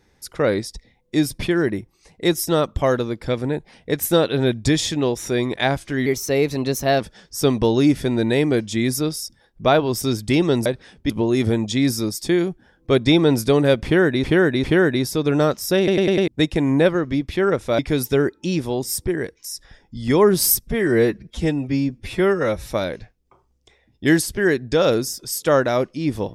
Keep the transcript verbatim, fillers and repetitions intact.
Christ is purity. It's not part of the covenant. It's not an additional thing after you're saved and just have some belief in the name of Jesus. The Bible says demons believe in Jesus too, but demons don't have purity, purity, purity, so they're not saved. They can never be purified because they're evil spirits. Your spirit can be purified. Your spirit does start out evil.